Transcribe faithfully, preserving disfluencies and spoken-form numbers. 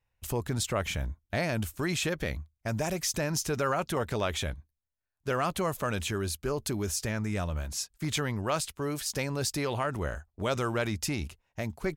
full construction, and free shipping. And that extends to their outdoor collection. Their outdoor furniture is built to withstand the elements, featuring rust-proof stainless steel hardware, weather-ready teak, and quick